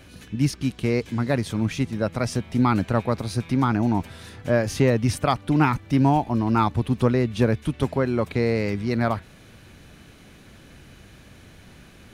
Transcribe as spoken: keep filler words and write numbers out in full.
dischi che magari sono usciti da tre settimane, tre o quattro settimane, uno eh, si è distratto un attimo o non ha potuto leggere tutto quello che viene raccontato